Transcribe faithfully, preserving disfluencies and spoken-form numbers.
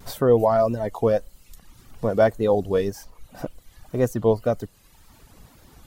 for a while, and then I quit. Went back to the old ways. I guess they both got their